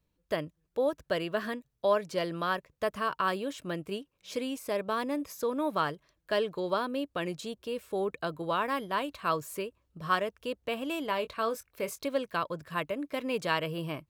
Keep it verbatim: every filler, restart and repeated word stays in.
तन, पोत परिवहन और जलमार्ग तथा आयुष मंत्री श्री सर्बानंद सोनोवाल कल गोवा में पणजी के फ़ोर्ट अगुआड़ा लाइट हाउस से भारत के पहले लाइट हाउस फ़ेस्टिवल का उद्घाटन करने जा रहे हैं।